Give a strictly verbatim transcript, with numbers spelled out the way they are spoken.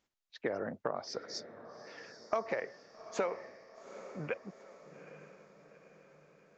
scattering process. Okay, so